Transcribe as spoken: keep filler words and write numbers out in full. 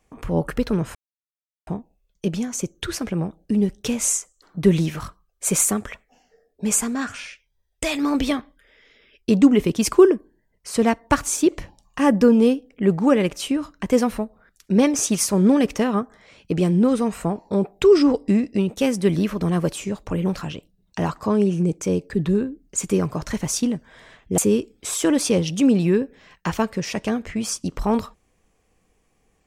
pour occuper ton enfant, eh bien c'est tout simplement une caisse de livres. C'est simple, mais ça marche tellement bien. Et double effet qui se coule, cela participe à donner le goût à la lecture à tes enfants. Même s'ils sont non lecteurs, hein, eh bien nos enfants ont toujours eu une caisse de livres dans la voiture pour les longs trajets. Alors quand ils n'étaient que deux, c'était encore très facile. Là, c'est sur le siège du milieu afin que chacun puisse y prendre